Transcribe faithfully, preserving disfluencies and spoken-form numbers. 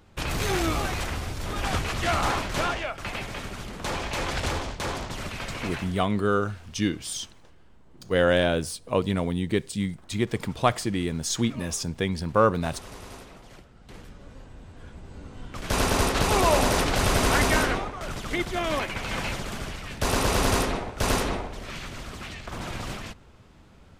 With younger juice. Whereas, oh, you know, when you get to, you, to get the complexity and the sweetness and things in bourbon, that's... Oh, I got him! Keep going!